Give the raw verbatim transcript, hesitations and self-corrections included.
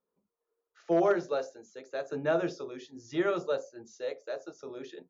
four is less than six. That's another solution. zero is less than six. That's a solution.